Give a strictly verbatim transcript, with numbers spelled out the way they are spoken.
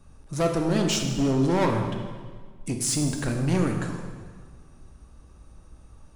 That a man should be a lord, it seemed chimerical.